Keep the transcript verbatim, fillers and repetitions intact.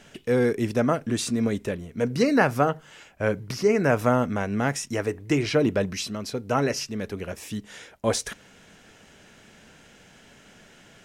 euh, évidemment, le cinéma italien. Mais bien avant, euh, bien avant Mad Max, il y avait déjà les balbutiements de ça dans la cinématographie australienne.